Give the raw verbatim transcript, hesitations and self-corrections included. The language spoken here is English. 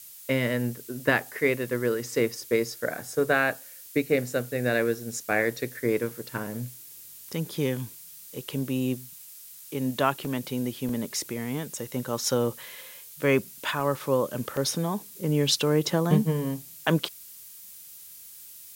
and that created a really safe space for us. So that became something that I was inspired to create over time. Thank you. It can be in documenting the human experience, I think also very powerful and personal in your storytelling. Mm-hmm. I'm